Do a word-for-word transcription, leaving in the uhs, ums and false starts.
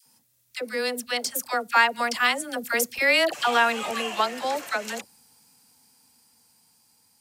The Bruins went to score five more times in the first period, allowing only one goal from the